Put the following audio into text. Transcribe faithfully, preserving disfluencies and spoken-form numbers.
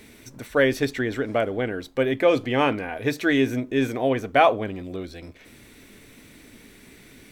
the phrase history is written by the winners, but it goes beyond that. History isn't isn't always about winning and losing.